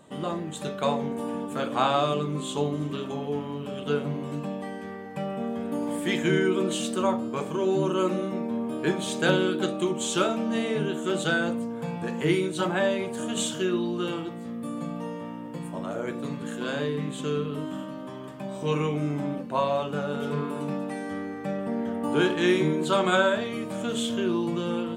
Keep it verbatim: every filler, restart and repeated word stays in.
Langs de kant verhalen zonder woorden, figuren strak bevroren, in sterke toetsen neergezet, de eenzaamheid geschilderd vanuit een grijzig groen palet. De eenzaamheid geschilderd